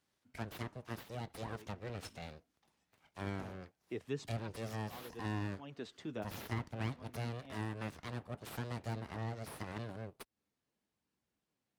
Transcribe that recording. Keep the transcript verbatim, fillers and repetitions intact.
Konzerten passiert, die auf der Bühne stehen. Ähm, If this eben dieses, äh, point us to that. Das startet direkt mit dem, äh, auf einer guten Sonne, den Earl ist an und